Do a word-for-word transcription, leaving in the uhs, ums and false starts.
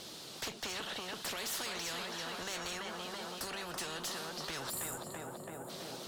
Pupur, croeshoelio, menyw, gwrywdod, biws.